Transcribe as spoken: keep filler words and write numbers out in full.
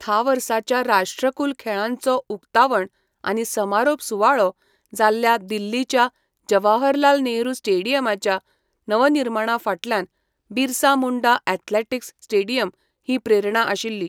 धा वर्सांच्या राष्ट्रकुल खेळांचो उक्तावण आनी समारोप सुवाळो जाल्ल्या दिल्लीच्या जवाहरलाल नेहरू स्टेडियमाच्या नवनिर्माणा फाटल्यान बिरसा मुंडा एथलेटिक्स स्टेडियम ही प्रेरणा आशिल्ली.